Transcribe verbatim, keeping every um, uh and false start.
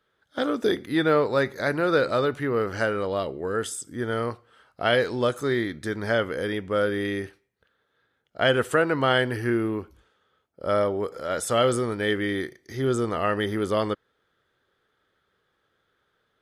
I don't think, you know, like, I know that other people have had it a lot worse, you know. I luckily didn't have anybody. I had a friend of mine who, uh, so I was in the Navy. He was in the Army. He was on the